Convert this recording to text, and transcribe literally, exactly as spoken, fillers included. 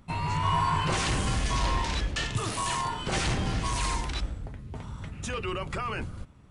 Chill, dude, I'm coming.